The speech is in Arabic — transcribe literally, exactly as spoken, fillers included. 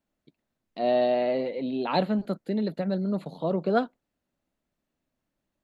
آه ال- عارف انت الطين اللي بتعمل منه فخار وكده.